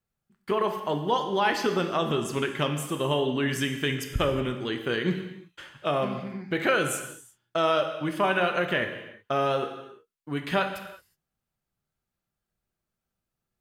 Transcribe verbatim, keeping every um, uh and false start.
got off a lot lighter than others when it comes to the whole losing things permanently thing. Um, because uh, we find out, okay, uh, we cut...